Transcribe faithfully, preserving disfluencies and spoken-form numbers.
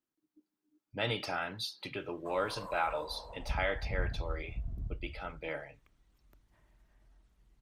Many times, due to the wars and battles, entire territory would become barren.